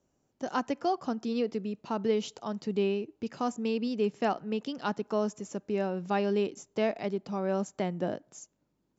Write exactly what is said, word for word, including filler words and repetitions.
The article continued to be published on Today because maybe they felt making articles disappear violates their editorial standards